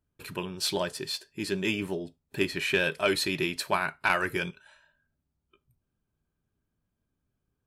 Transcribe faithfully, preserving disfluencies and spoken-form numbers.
likable in the slightest. He's an evil piece of shit, O C D twat, arrogant.